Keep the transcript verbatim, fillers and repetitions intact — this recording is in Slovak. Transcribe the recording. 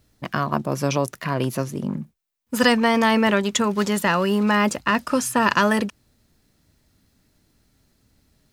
alebo zožltkali zo zím. Zrejme najmä rodičov bude zaujímať, ako sa alergie